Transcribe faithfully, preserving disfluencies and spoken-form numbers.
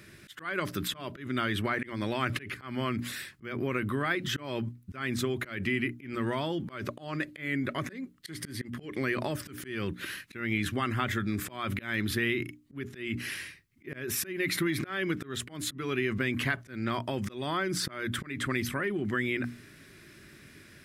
straight off the top, even though he's waiting on the line to come on, about what a great job Dane Zorko did in the role, both on and, I think, just as importantly, off the field during his one hundred five games there with the Uh, C next to his name with the responsibility of being captain of the Lions. So twenty twenty-three will bring in